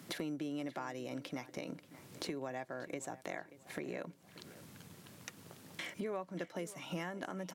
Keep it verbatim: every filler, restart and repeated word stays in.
between being in a body and connecting to whatever is up there for you. You're welcome to place a hand on the